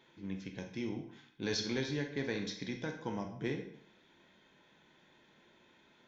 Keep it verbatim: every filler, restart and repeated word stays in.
significatiu, l'església queda inscrita com a bé